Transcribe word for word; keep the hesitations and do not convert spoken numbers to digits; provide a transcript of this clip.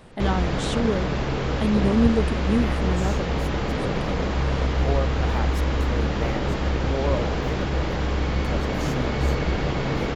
and I am sure I need only look at you for another. Or perhaps between man's moral inability because of sin.